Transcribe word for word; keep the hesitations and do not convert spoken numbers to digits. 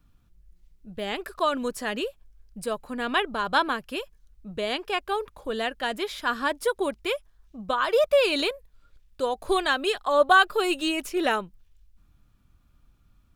Bank কর্মচারী যখন আমার বাবা মাকে ব্যাঙ্ক অ্যাকাউন্ট খোলার কাজে সাহায্য করতে বাড়িতে এলেন, তখন আমি অবাক হয়ে গিয়েছিলাম!